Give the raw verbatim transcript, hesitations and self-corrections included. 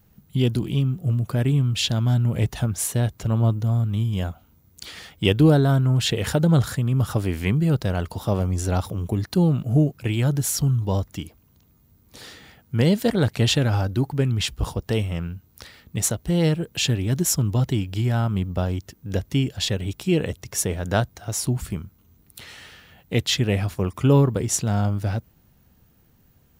ידועים ומוכרים שמענו את המסת רמדאניה. ידוע לנו שאחד המלחינים החביבים ביותר על כוכב המזרח אום כולתום הוא ריאד סונבאטי. מעבר לקשר ההדוק בין משפחותיהם, נספר שריאד סונבאטי הגיע מבית דתי אשר הכיר את טקסי הדת הסופים, את שירי הפולקלור באסלאם וה...